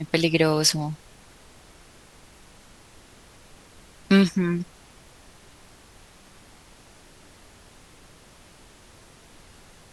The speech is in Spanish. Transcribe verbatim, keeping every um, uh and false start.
peligroso. Ujú.